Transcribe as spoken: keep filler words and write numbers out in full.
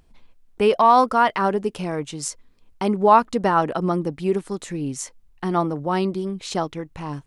They all got out of the carriages and walked about among the beautiful trees and on the winding, sheltered path.